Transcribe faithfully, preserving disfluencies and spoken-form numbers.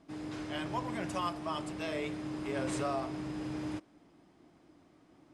And what we're going to talk about today is uh,